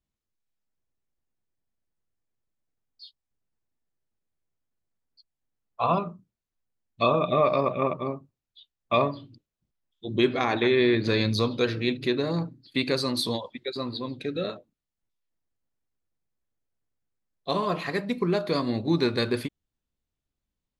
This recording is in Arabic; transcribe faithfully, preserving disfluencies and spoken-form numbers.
اه اه اه اه اه اه اه وبيبقى عليه زي نظام تشغيل كده، في كذا نظام في كذا نظام كده. اه الحاجات دي كلها بتبقى موجودة. ده ده في